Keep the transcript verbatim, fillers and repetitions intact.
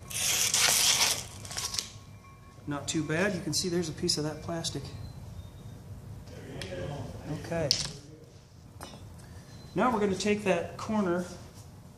Not too bad. You can see there's a piece of that plastic. Okay. Now we're going to take that corner